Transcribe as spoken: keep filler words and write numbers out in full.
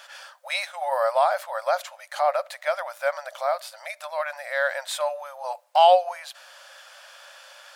We who are alive, who are left, will be caught up together with them in the clouds to meet the Lord in the air, and so we will always